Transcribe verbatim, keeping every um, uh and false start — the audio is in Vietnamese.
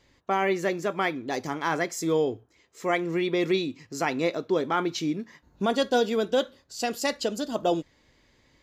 Paris Saint-Germain đại thắng Ajaccio. Franck Ribéry giải nghệ ở tuổi ba mươi chín. Manchester United xem xét chấm dứt hợp đồng.